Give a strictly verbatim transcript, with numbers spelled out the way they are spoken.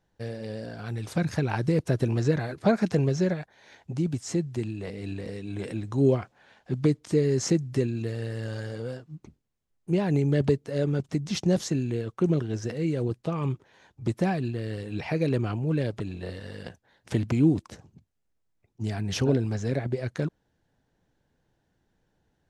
آه، عن الفرخة العادية بتاعت المزارع. فرخة المزارع دي بتسد ال- ال- ال- الجوع، بتسد ال- يعني ما بت ما بتديش نفس القيمة الغذائية والطعم بتاع ال- الحاجة اللي معمولة بال في البيوت. يعني شغل المزارع بيأكل.